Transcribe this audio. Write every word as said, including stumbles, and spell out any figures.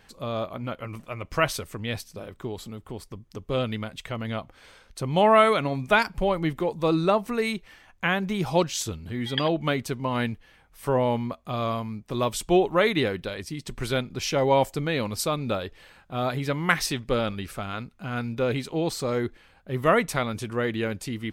uh, and, and the presser from yesterday, of course, and of course the, the Burnley match coming up tomorrow. And on that point, we've got the lovely Andy Hodgson, who's an old mate of mine from um, the Love Sport radio days. He used to present the show after me on a Sunday. Uh, he's a massive Burnley fan, and uh, he's also a very talented radio and T V